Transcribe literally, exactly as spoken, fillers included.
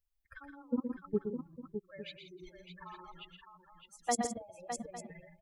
Come with me where she spend the day,